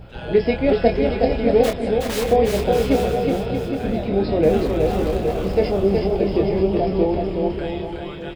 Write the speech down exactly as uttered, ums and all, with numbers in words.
Le C Q R s'appuie sur le long, quand il va sortir du soleil, qui sèche en deux jours, il y a du jour,